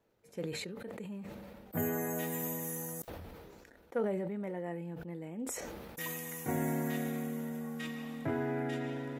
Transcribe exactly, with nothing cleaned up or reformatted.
चलिए शुरू करते हैं। तो गाइस अभी मैं लगा रही हूँ अपने लेंस।